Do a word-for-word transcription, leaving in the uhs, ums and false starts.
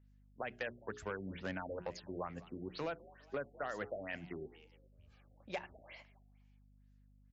like this, which we're usually not able to do on the T V. So let's let's start with A M D. Yeah.